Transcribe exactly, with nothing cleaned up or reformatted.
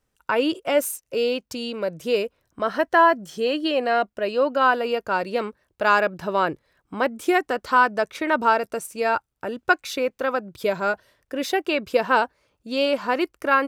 ऐ.एस्.ए.टी. मध्ये महता ध्येयेन प्रयोगालयकार्यं प्रारब्धवान्, मध्य तथा दक्षिणभारतस्य अल्पक्षेत्रवद्भ्यः कृषकेभ्यः, ये हरित्क्रान्ति